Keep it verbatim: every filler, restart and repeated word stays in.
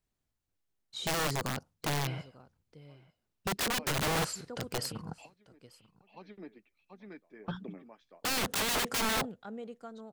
シリーズがあって、見たことありますたけさん。初めて、初めて聞きました。うん、アメリカの。アメリカの